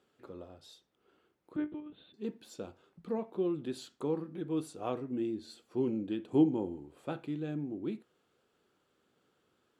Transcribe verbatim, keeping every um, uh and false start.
Nicolas, quibus ipsa procul discordibus armis fundit humo facilem vic